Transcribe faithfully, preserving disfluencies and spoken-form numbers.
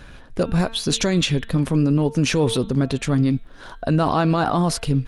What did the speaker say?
that perhaps the stranger had come from the northern shores of the Mediterranean, and that I might ask him